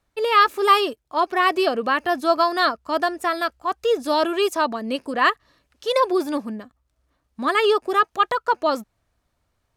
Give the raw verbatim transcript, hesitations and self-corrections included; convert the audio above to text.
तपाईँले आफूलाई अपराधीहरूबाट जोगाउन कदम चाल्न कति जरुरी छ भन्ने कुरा किन बुझ्नुहुन्न? मलाई यो कुरा पटक्क पच्दैन।